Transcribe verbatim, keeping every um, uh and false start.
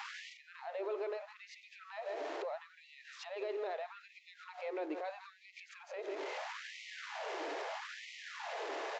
Enable करना है तो चलेगा। मैं अनेबल करके कैमरा दिखा देता हूँ इस तरह से।